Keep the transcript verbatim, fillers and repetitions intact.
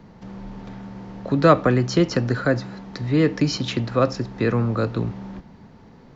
куда полететь отдыхать в две тысячи двадцать первом году